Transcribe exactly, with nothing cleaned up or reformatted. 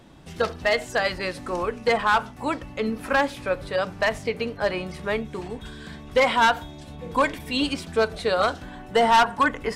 The bed size is good. They have good infrastructure, best seating arrangement too. They have good fee structure. They have good